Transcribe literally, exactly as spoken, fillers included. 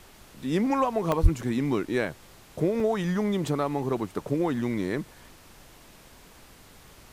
인물로 한번 가봤으면 좋겠어요. 인물. 예. 공오일육 님 전화 한번 걸어봅시다. 공오일육 님.